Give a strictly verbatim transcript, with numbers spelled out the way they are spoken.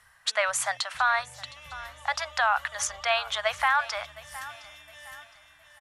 which they were sent to find, and in darkness and danger they found it.